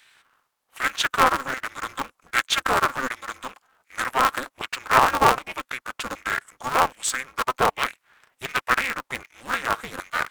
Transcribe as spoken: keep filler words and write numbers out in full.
பிரெஞ்சுக்காரர்களிடமிருந்தும் டச்சுக்காரர்களிடமிருந்தும் நிர்வாக மற்றும் இராணுவ அனுபவத்தை பெற்றிருந்த குலாம் ஹுசைன் தபதாபாய் இந்த படையெடுப்பின் மூளையாக இருந்தார்.